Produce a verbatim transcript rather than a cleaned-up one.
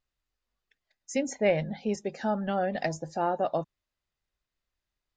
Since then, he has become known as the father of